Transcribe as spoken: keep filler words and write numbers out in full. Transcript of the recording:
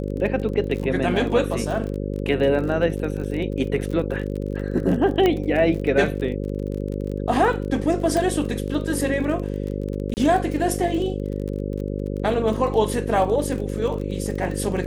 Deja tú que te quemen. Que también puede así, pasar. Que de la nada estás así y te explota. Y ya ahí quedaste. Ajá, te puede pasar eso, te explota el cerebro y ya te quedaste ahí. A lo mejor, o se trabó, se bufeó y se ca- sobre